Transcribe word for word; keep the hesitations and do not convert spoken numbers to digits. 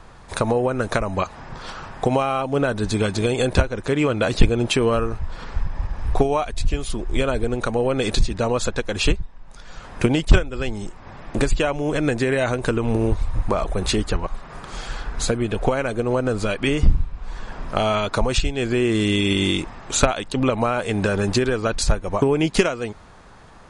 kamar wannan karan ba, kuma muna da jigajigan 'yan takarkari wanda ake ganin cewar kowa a cikinsu yana ganin kamar wannan ita ce damarsa ta ƙarshe. To ni kiran da zan yi, gaskiya mu 'yan Najeriya hankalinmu ba a kwance yake ba, saboda kowa yana ganin wannan zaɓe Uh, kamar shi ne zai sa a kibla ma inda Najeriya za ta sa gaba. To ni kira zan